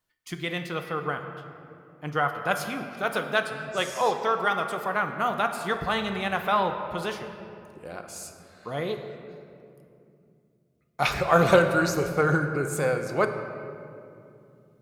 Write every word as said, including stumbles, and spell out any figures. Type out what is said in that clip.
to get into the third round and drafted. That's huge. That's a that's like, oh, third round, that's so far down. No, that's you're playing in the N F L position. Yes. Right? Arlon Bruce the third that says, what